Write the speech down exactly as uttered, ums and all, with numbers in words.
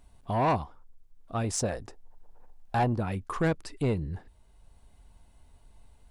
"Ah," I said, and I crept in.